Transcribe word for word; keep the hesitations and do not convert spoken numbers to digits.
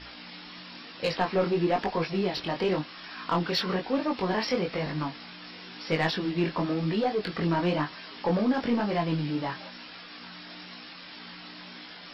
Esta flor vivirá pocos días, Platero, aunque su recuerdo podrá ser eterno. Será su vivir como un día de tu primavera, como una primavera de mi vida.